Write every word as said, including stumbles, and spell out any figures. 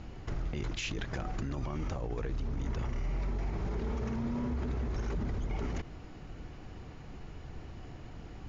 e circa novanta ore di guida.